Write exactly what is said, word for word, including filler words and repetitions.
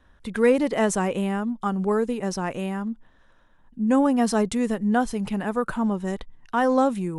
Degraded as I am, unworthy as I am, knowing as I do that nothing can ever come of it, I love you